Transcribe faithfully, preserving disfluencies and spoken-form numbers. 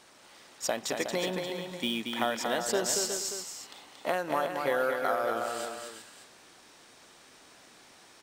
Scientific name, V. parasinensis, and my pair of